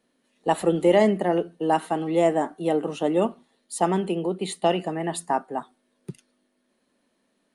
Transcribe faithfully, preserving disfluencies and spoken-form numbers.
La frontera entre la Fenolleda i el Rosselló s'ha mantingut històricament estable.